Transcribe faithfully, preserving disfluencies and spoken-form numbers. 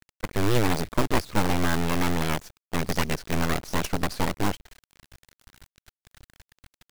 Nyilván ez egy komplex probléma, amire nem lehet az egész klímaváltozásról beszélek most.